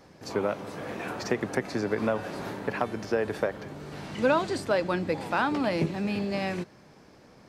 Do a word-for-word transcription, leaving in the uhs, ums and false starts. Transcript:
So that he's taking pictures of it now. It had the desired effect. We're all just like one big family. I mean, um,